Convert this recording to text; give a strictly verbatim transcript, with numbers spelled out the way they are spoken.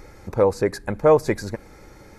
Pearl six, and Pearl six is going